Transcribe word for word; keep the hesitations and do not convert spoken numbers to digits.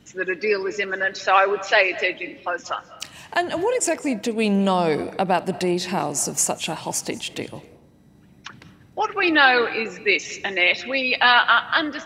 that a deal is imminent, so I would say it's edging closer. And what exactly do we know about the details of such a hostage deal? What we know is this, Annette. We uh, understand